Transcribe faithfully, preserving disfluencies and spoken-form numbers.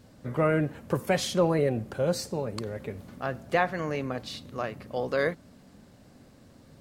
Grown professionally and personally, you reckon? Uh, definitely much, like, older.